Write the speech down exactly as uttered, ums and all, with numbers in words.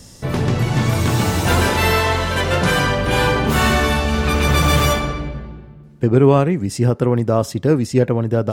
පෙබරවාරි විසිහතර වනිදා සිට විසිඅට වනිදා